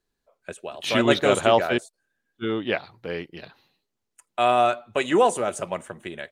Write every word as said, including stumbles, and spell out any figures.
as well. So Chewy's I like those got healthy. Too. Yeah, they yeah. Uh, but you also have someone from Phoenix.